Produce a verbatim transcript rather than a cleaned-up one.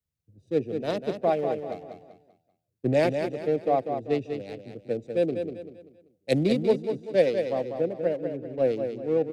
The decision not to prioritize the National Defense Authorization Act and defense spending. And needless to say, while the Democrat leader delays, the world